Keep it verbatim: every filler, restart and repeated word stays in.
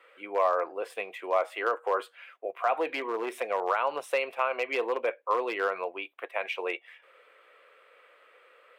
you are listening to us here. Of course, we'll probably be releasing around the same time, maybe a little bit earlier in the week, potentially.